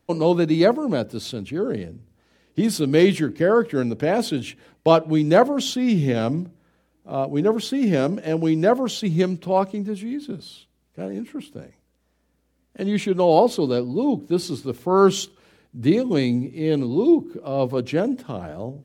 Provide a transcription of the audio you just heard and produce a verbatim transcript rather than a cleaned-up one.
don't know that he ever met the centurion. He's the major character in the passage, but we never see him. Uh, we never see him, and we never see him talking to Jesus. Kind of interesting. And you should know also that Luke, this is the first dealing in Luke of a Gentile